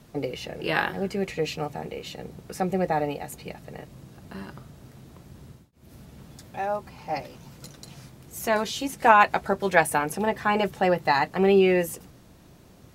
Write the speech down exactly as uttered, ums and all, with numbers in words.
foundation. Yeah. I would do a traditional foundation. Something without any S P F in it. Oh. Okay. So she's got a purple dress on, so I'm going to kind of play with that. I'm going to use